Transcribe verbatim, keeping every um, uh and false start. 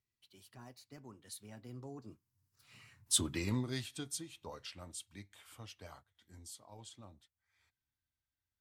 der Bundeswehr den Boden. Zudem richtet sich Deutschlands Blick verstärkt ins Ausland.